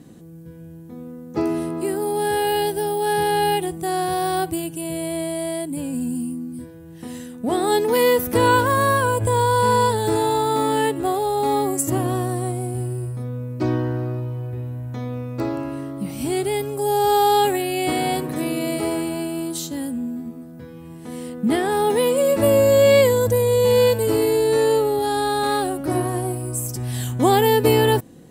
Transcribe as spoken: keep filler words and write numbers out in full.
You were the Word at the beginning, one with God the Lord Most High. Your hidden glory in creation, now revealed in you are Christ. What a beautiful